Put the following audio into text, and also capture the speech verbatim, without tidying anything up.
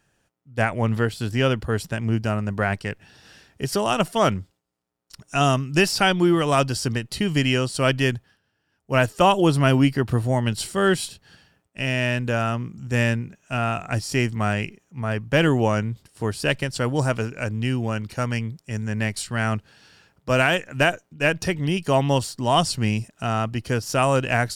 that one versus the other person that moved on in the bracket. It's a lot of fun. Um, this time we were allowed to submit two videos, so I did what I thought was my weaker performance first, and um, then uh, I saved my my better one for second. So I will have a, a new one coming in the next round. But I that that technique almost lost me uh, because Solid ac-